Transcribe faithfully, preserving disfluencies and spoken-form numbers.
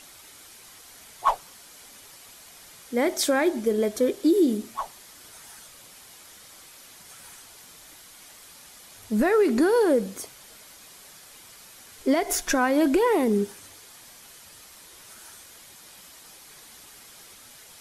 Let's write the letter E. Very good. Let's try again.